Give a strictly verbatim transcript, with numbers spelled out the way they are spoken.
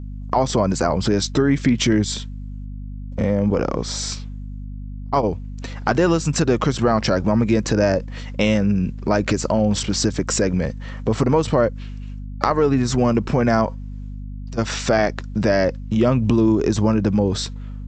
also on this album. So there's three features. And what else? Oh, I did listen to the Chris Brown track, but I'm gonna get into that in like its own specific segment. But for the most part, I really just wanted to point out the fact that Yung Bleu is one of the most